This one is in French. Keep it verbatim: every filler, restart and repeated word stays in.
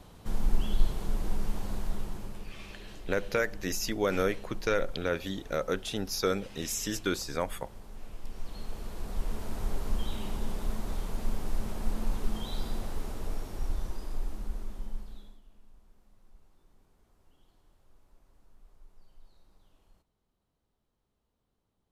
L'attaque des Siwanoy coûta la vie à Hutchinson et six de ses enfants.